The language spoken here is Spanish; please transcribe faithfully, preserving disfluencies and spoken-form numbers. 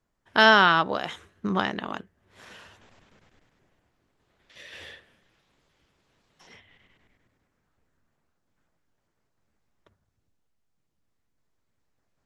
Ah, bueno, bueno, bueno.